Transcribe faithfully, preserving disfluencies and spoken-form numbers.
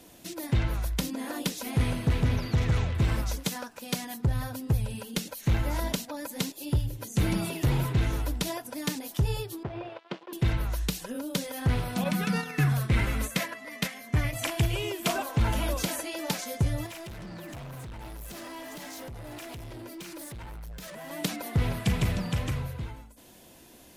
Now you changed. Got you talking about me. That wasn't easy. But God's gonna keep me through it all. Stop the backbiting. Can't you see what you're doing? That you're doing right now.